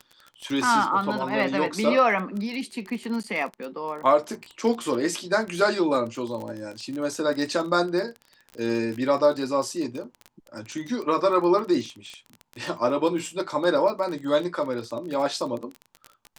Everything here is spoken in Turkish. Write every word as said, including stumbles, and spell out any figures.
Süresiz ha, otobanları evet, evet, yoksa. Biliyorum. Giriş çıkışını şey yapıyor, doğru. Artık çok zor. Eskiden güzel yıllarmış o zaman yani. Şimdi mesela geçen ben de e, bir radar cezası yedim. Yani çünkü radar arabaları değişmiş. Arabanın üstünde kamera var. Ben de güvenlik kamerası sandım. Yavaşlamadım.